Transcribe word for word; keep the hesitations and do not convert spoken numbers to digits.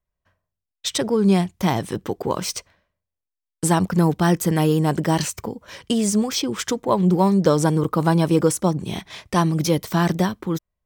Szczególnie tę wypukłość. Zamknął palce na jej nadgarstku i zmusił szczupłą dłoń do zanurkowania w jego spodnie, tam gdzie twarda, puls